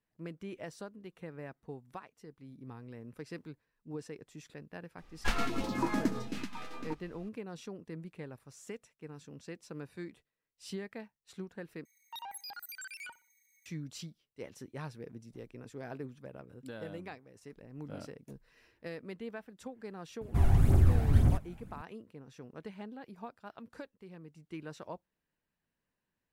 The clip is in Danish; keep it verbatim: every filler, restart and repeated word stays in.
Men det er sådan, det kan være på vej til at blive i mange lande. For eksempel U S A og Tyskland, der er det faktisk den unge generation, dem vi kalder for Z, generation Z, som er født cirka slut halvfems. tyve ti, det er altid, jeg har svært ved de der generationer, jeg har aldrig husket, hvad der har været. Ja. Jeg har ikke engang, hvad jeg selv er, muligvis ja. ikke noget. Uh, men det er i hvert fald to generationer, uh, og ikke bare én generation. Og det handler i høj grad om køn, det her med, de deler sig op